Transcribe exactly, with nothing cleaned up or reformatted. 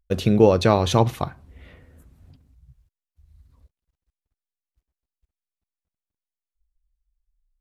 听过叫 Shopify。